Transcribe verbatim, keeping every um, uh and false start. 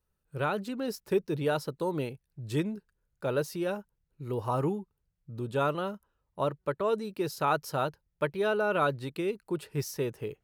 राज्य में स्थित रियासतों में जींद, कलसिया, लोहारू, दुजाना और पटौदी के साथ साथ पटियाला राज्य के कुछ हिस्से थे।